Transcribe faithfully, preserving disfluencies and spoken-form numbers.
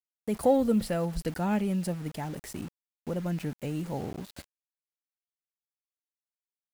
They call themselves the Guardians of the Galaxy. What a bunch of a-holes.